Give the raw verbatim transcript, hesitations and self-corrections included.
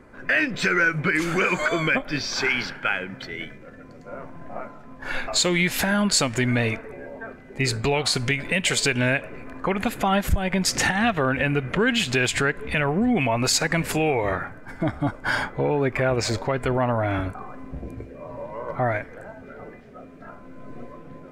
Enter and be welcome at the sea's bounty. So you found something, mate. These blokes would be interested in it. Go to the Five Flagons Tavern in the Bridge District in a room on the second floor. Holy cow, this is quite the runaround. Alright.